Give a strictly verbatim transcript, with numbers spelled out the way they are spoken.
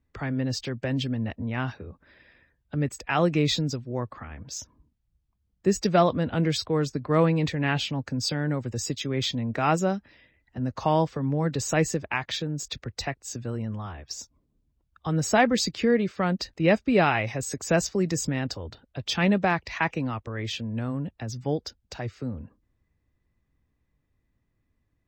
Prime Minister Benjamin Netanyahu, amidst allegations of war crimes. This development underscores the growing international concern over the situation in Gaza and the call for more decisive actions to protect civilian lives. On the cybersecurity front, the F B I has successfully dismantled a China-backed hacking operation known as Volt Typhoon.